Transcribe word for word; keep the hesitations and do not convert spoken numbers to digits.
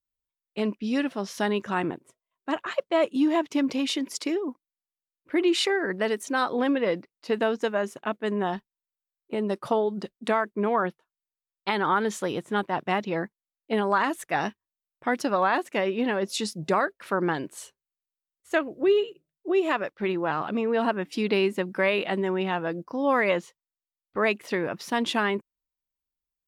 in beautiful sunny climates. But I bet you have temptations too. Pretty sure that it's not limited to those of us up in the in the cold, dark north. And honestly, it's not that bad here. In Alaska, parts of Alaska, you know, it's just dark for months. So we we have it pretty well. I mean, we'll have a few days of gray, and then we have a glorious breakthrough of sunshine.